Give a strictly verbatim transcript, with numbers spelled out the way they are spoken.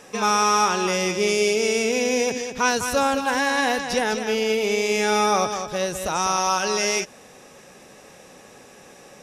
मालिही Hasan जमीओ खिसाल